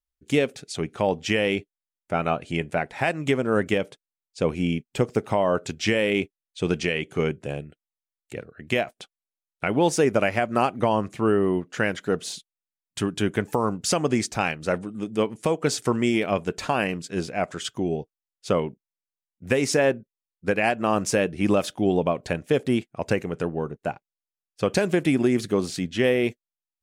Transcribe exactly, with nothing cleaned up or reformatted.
gift. So he called Jay, found out he in fact hadn't given her a gift. So he took the car to Jay so that Jay could then get her a gift. I will say that I have not gone through transcripts to, to confirm some of these times. I've, the focus for me of the times is after school. So they said that Adnan said he left school about ten fifty. I'll take them at their word at that. So ten fifty leaves, goes to see Jay.